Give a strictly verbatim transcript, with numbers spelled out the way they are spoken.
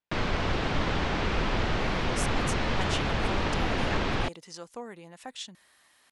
Smith mentioned involuntarily abnegated his authority and affection.